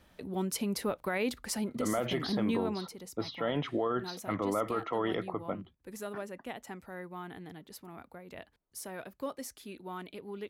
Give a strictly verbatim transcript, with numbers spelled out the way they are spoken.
wanting to upgrade because I, the magic thing, I knew I wanted a spec the strange one. words, and, like, and the laboratory equipment. Because otherwise I'd get a temporary one and then I just want to upgrade it. So I've got this cute one. It will